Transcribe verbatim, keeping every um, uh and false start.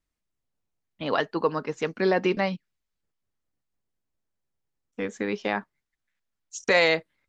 Igual tú como que siempre la tienes ahí. Sí, sí, dije, ah. Sí,